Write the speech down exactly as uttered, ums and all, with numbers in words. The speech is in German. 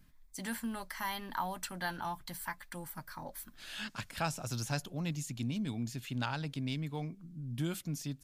Sie dürfen nur kein Auto dann auch de facto verkaufen. Ach krass, also das heißt, ohne diese Genehmigung, diese finale Genehmigung, dürften Sie